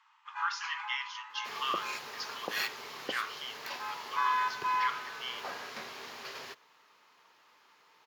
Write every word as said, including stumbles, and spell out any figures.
A person engaged in jihad is called a mujahid. The plural is mujahideen.